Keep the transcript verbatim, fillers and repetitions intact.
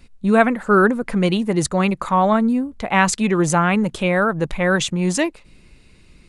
You haven't heard of a committee that is going to call on you to ask you to resign the care of the parish music?